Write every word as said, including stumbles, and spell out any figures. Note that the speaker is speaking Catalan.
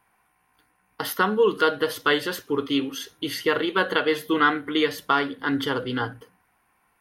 Està envoltat d'espais esportius i s'hi arriba a través d'un ampli espai enjardinat.